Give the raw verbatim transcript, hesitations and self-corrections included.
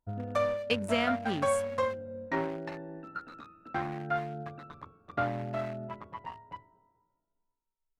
Exam piece.